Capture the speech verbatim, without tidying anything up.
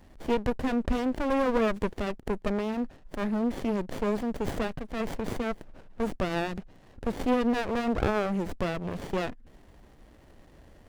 She had become painfully aware of the fact that the man for whom she had chosen to sacrifice herself was bad, but she had not learned all his badness yet.